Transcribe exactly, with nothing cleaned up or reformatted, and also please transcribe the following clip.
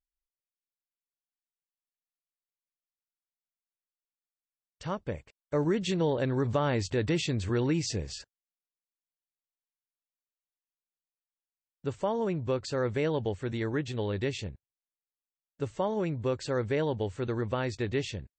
Original and revised editions releases. The following books are available for the original edition. The following books are available for the revised edition.